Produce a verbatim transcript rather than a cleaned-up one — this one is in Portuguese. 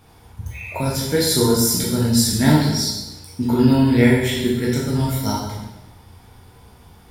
Quatro pessoas tocando instrumentos, incluindo uma mulher vestida de preto tocando uma flauta.